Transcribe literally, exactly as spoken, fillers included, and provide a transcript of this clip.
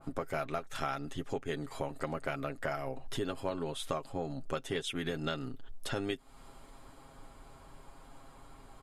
ประกาศหลักฐานที่พบเห็นของกรรมการดังกล่าวที่นครหลวงสตอกโฮล์มประเทศสวีเดนนั้นท่านมิ